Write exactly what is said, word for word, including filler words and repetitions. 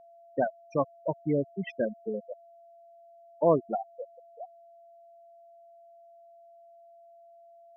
Tehát csak aki az Isten félre, az látja.